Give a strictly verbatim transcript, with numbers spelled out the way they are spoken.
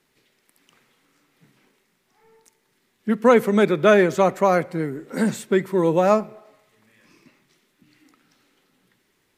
You pray for me today as I try to speak for a while.